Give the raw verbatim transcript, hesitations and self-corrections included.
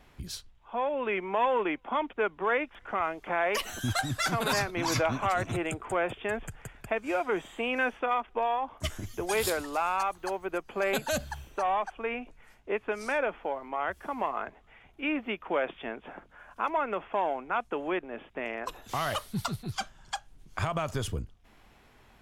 Holy moly, pump the brakes, Cronkite. Coming at me with the hard-hitting questions. Have you ever seen a softball? The way they're lobbed over the plate, softly? It's a metaphor, Mark. Come on. Easy questions. I'm on the phone, not the witness stand. All right. How about this one?